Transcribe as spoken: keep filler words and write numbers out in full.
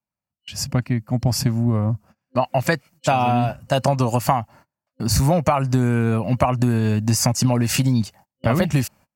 Je sais pas, qu'en pensez-vous euh, bon, en fait, t'as, t'attends de refin. Souvent, on parle de, on parle de, de sentiments, le feeling. Et ah en oui. fait, le